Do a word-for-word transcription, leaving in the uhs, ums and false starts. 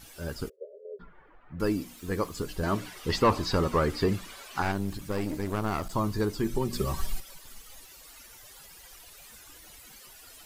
uh, touchdown. They they got the touchdown. They started celebrating, and they, they ran out of time to get a two pointer off.